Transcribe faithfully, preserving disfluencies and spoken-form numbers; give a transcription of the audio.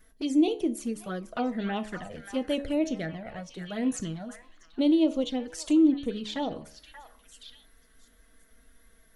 These naked sea slugs are hermaphrodites, yet they pair together, as do land snails, many of which have extremely pretty shells.